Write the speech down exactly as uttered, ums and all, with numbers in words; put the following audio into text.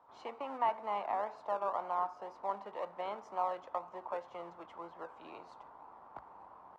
Shipping magnate Aristotle Onassis wanted advance knowledge of the questions which was refused.